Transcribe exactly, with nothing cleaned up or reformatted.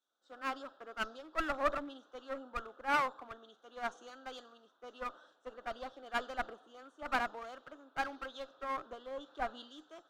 funcionarios, pero también con los otros ministerios involucrados, como el Ministerio de Hacienda y el Ministerio Secretaría General de la Presidencia, para poder presentar un proyecto de ley que habilite